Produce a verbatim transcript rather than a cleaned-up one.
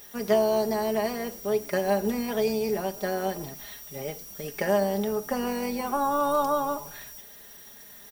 Donne l'esprit que mûrit l'automne, l'esprit que nous cueillerons.